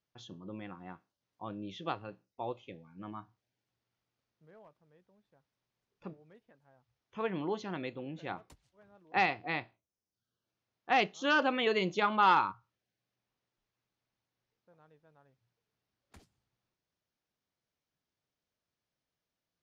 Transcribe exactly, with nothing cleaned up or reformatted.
他什么都没拿呀？哦，你是把他包舔完了吗？没有啊，他没东西啊。他我没舔他呀。他为什么落下来没东西啊？哎哎哎，这他妈有点僵吧？在哪里？在哪里？